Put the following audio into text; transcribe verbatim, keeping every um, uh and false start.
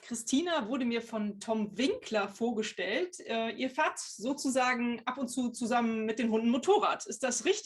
Christina wurde mir von Tom Winkler vorgestellt. Ihr fahrt sozusagen ab und zu zusammen mit den Hunden Motorrad. Ist das richtig?